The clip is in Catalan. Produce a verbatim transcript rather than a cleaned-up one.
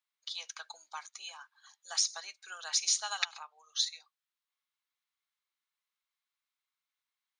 quiet que compartia l'esperit progressista de la revolució.